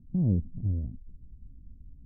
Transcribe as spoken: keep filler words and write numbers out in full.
How, I asked.